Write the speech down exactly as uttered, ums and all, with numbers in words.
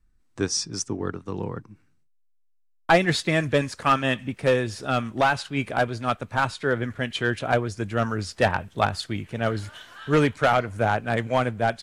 This is the word of the Lord. I understand Ben's comment because um, last week I was not the pastor of Imprint Church. I was the drummer's dad last week, and I was really proud of that, and I wanted that